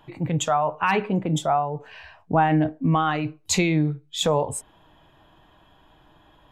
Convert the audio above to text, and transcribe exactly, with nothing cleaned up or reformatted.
You can control, I can control when my two shorts